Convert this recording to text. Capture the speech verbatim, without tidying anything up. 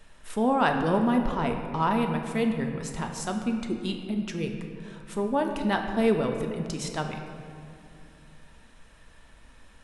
Before I blow my pipe, I and my friend here must have something to eat and drink, for one cannot play well with an empty stomach.